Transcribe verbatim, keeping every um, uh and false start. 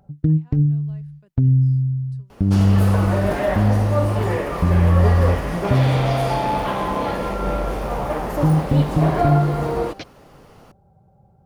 I have no life but this. To live.